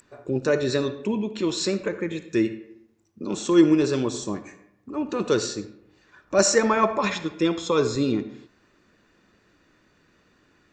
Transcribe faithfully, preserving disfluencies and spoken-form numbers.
contradizendo tudo o que eu sempre acreditei. Não sou imune às emoções. Não tanto assim. Passei a maior parte do tempo sozinha.